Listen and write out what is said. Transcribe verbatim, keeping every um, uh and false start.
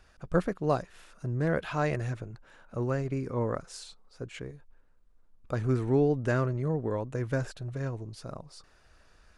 "A perfect life, and merit high in heaven, a lady o'er us," said she, "by whose rule down in your world they vest and veil themselves."